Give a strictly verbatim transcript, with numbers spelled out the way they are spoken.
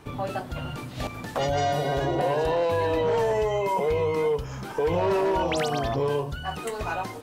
거의 다 들어갔어요. 약속을 말하고